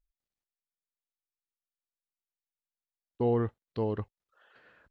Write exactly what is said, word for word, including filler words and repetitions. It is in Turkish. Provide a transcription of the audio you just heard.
Doğru, doğru.